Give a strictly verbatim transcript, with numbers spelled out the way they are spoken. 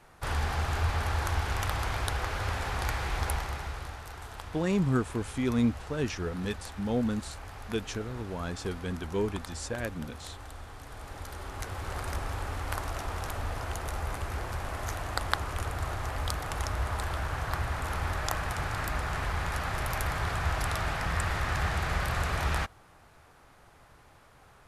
Blame her for feeling pleasure amidst moments that should otherwise have been devoted to sadness.